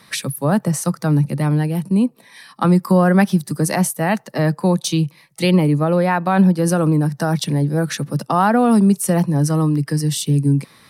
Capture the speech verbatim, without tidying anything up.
volt, ezt szoktam neked emlegetni, amikor meghívtuk az Esztert coachi tréneri valójában, hogy az alumninak tartson egy workshopot arról, hogy mit szeretne az alumni közösségünk.